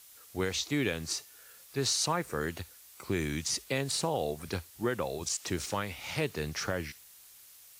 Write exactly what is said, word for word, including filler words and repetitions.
where students deciphered clues and solved riddles to find hidden treasure.